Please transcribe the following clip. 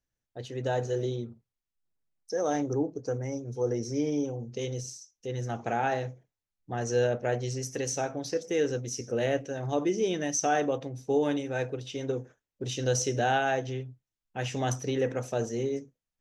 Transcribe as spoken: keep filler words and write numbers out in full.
atividades ali, sei lá, em grupo também, um vôleizinho, um tênis, tênis na praia. Mas uh, para desestressar, com certeza, bicicleta é um hobbyzinho, né? Sai, bota um fone, vai curtindo, curtindo a cidade, acha umas trilhas para fazer.